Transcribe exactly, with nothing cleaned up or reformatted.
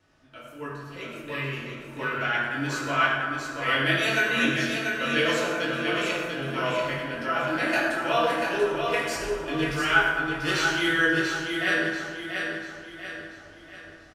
A fourth, a fourth quarterback in this spot, in this spot. There are many other needs, many other but they also have been they also have been overall pick in the draft. And they have twelve total picks in the draft this year, this year.